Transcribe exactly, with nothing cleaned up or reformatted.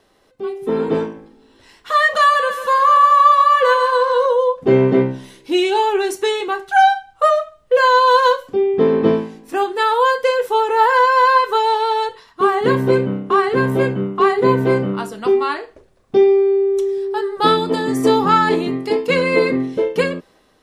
I'm gonna follow. He always be my true love. From now until forever. I love him, I love him, I love him. Also nochmal. A mountain so high it can keep, keep.